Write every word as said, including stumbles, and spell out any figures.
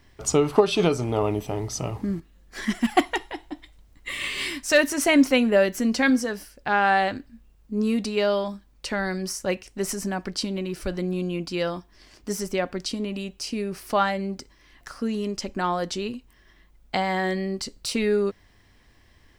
So, of course, she doesn't know anything, so... Mm. So it's the same thing, though. It's in terms of uh, New Deal terms, like this is an opportunity for the new New Deal. This is the opportunity to fund clean technology and to